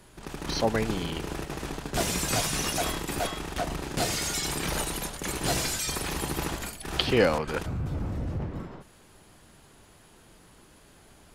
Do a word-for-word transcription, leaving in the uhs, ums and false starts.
so many. Killed.